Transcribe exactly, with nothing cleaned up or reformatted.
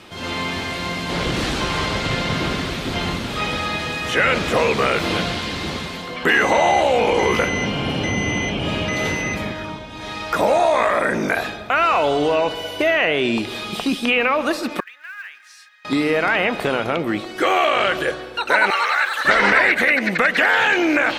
Gentlemen, behold! Corn! Oh, well, hey. You know, this is pretty nice. Yeah, and I am kind of hungry. Good! Then let the mating begin!